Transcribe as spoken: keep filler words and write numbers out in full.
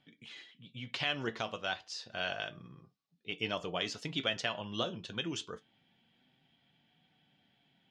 you can recover that um, in other ways. I think he went out on loan to Middlesbrough.